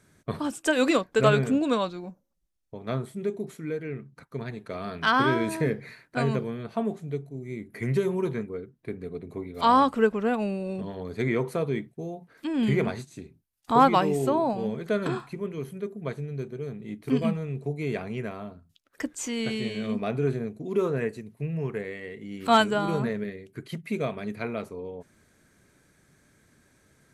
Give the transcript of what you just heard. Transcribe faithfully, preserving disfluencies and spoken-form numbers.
아 진짜 여긴 어때? 나 여기 나는 궁금해가지고. 어, 나는 순댓국 술래를 가끔 하니까 그래 아, 이제 다니다 어. 보면 함옥 순댓국이 굉장히 오래된 거야 된 데거든 아, 거기가. 그래, 그래? 어. 어 되게 역사도 있고 되게 음. 맛있지. 아, 거기도 맛있어? 어 일단은 기본적으로 순댓국 맛있는 데들은 이 응, 응. 들어가는 고기의 양이나 사실 어, 그치. 만들어지는 그 우려내진 국물의 이 그 맞아. 우려냄의 그 깊이가 많이 달라서